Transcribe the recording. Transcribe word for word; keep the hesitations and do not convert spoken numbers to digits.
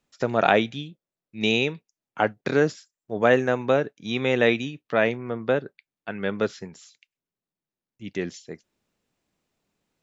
customer I D, name, address, mobile number, email I D, Prime member, and member since details.